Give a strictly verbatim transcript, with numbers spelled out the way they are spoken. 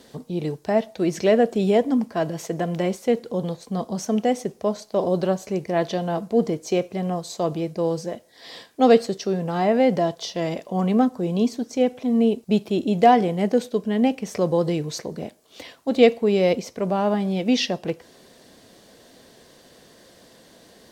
ili u Pertu izgledati jednom kada sedamdeset odnosno osamdeset posto odraslih građana bude cijepljeno s obje doze. No već se čuju najave da će onima koji nisu cijepljeni biti i dalje nedostupne neke slobode i usluge. U tijeku je isprobavanje više aplikacija